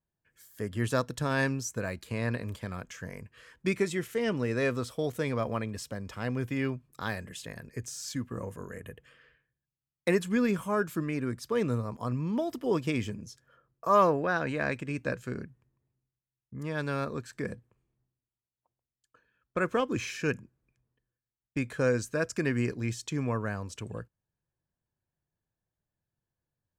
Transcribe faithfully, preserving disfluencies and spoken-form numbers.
Figures out the times that I can and cannot train. Because your family, they have this whole thing about wanting to spend time with you. I understand. It's super overrated. And it's really hard for me to explain to them on multiple occasions. Oh, wow, yeah, I could eat that food. Yeah, no, it looks good. But I probably shouldn't. Because that's going to be at least two more rounds to work.